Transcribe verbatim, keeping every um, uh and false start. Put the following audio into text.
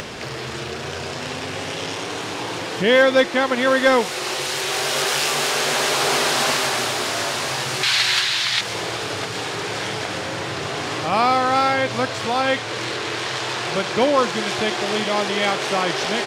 Here they come, and here we go. All right, looks like But Gore's going to take the lead on the outside, Schmidt.